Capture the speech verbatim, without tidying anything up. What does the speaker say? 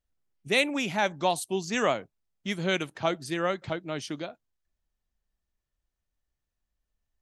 Then we have Gospel Zero. You've heard of Coke Zero, Coke no sugar.